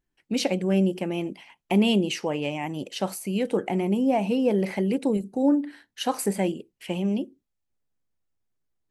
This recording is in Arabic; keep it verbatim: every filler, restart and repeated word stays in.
مش عدواني كمان، أناني شوية، يعني شخصيته الأنانية هي اللي خلته يكون شخص سيء، فاهمني؟